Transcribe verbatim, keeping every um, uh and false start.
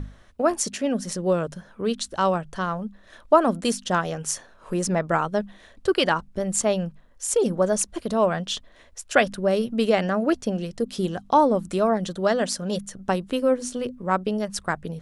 When Citrinus' word reached our town, one of these giants, who is my brother, took it up and saying, "See what a specked orange," straightway began unwittingly to kill all of the orange dwellers on it by vigorously rubbing and scraping it.